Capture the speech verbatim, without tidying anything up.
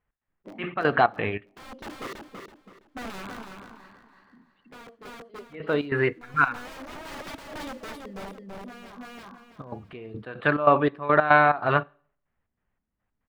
People का पेड़। ये तो इजी था। ओके, तो चलो अभी थोड़ा अलग